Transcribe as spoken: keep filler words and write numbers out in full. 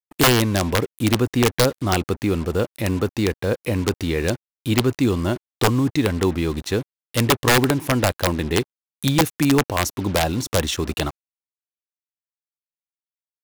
എ.എൻ. Number ഇരുപത്തിയെട്ട് നാൽപ്പത്തിയൊമ്പത് എൺപത്തിയെട്ട് എൺപത്തിയേഴ് ഇരുപത്തിയൊന്ന് തൊണ്ണൂറ്റിരണ്ട് ഉപയോഗിച്ച് എന്റെ പ്രൊവിഡന്റ് ഫണ്ട് അക്കൗണ്ടിന്റെ ഇ.എഫ്.പി.ഒ പാസ്ബുക്ക് ബാലൻസ് പരിശോധിക്കണം.